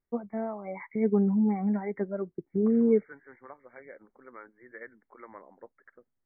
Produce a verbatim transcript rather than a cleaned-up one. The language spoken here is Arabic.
الموضوع ده وهيحتاجوا ان هم يعملوا عليه تجارب بس كتير. انت مش ملاحظه حاجه ان كل ما بنزيد علم كل ما الامراض تكتر؟